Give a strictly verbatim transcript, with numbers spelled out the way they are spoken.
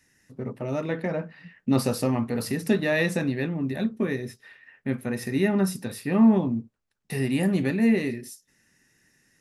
pero para dar la cara no se asoman. Pero si esto ya es a nivel mundial, pues me parecería una situación, te diría a niveles